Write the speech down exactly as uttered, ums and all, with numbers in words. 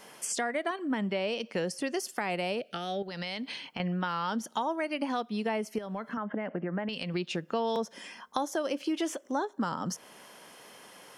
Started on Monday. It goes through this Friday. All women and moms, all ready to help you guys feel more confident with your money and reach your goals. Also, if you just love moms.